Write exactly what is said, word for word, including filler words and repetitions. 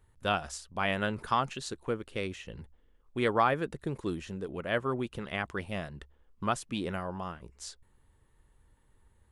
Thus, by an unconscious equivocation, we arrive at the conclusion that whatever we can apprehend must be in our minds.